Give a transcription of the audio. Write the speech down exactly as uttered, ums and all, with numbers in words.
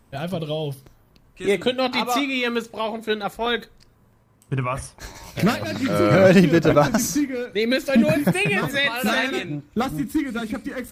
Ja, einfach drauf. Kissen. Ihr könnt noch die aber Ziege hier missbrauchen für einen Erfolg. Bitte was? Nein, nein, die Ziege. Äh, bitte was? Die Ziege. Nee, ihr müsst euch nur ins Ding setzen. Lass die Ziege da, ich hab die extra